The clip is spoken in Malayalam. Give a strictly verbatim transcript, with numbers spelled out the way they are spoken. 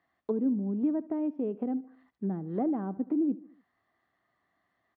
ഒരു മൂല്യവത്തായ ശേഖരം നല്ല ലാഭത്തിന് വിറ്റ്